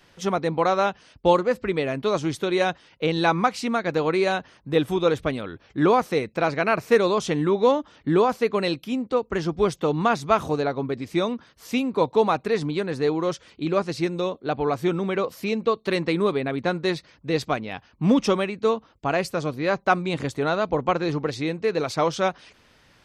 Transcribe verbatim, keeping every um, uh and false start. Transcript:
próxima temporada por vez primera en toda su historia en la máxima categoría del fútbol español. Lo hace tras ganar cero dos en Lugo, lo hace con el quinto presupuesto más bajo de la competición, cinco coma tres millones de euros, y lo hace siendo la población número ciento treinta y nueve en habitantes de España. Mucho mérito para esta sociedad tan bien gestionada por parte de su presidente, de la Saosa.